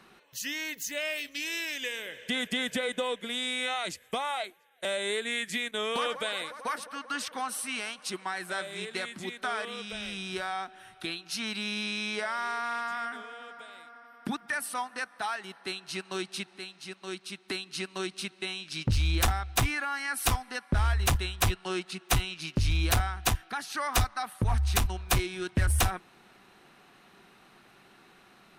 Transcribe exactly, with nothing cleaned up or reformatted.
D J Miller, D J Douglinhas, vai! É ele de novo, hein? Gosto dos conscientes, mas a é vida é putaria. Quem diria? Puta é só um detalhe, tem de noite, tem de noite, tem de noite, tem de dia. Piranha é só um detalhe, tem de noite, tem de dia. Cachorrada forte no meio dessa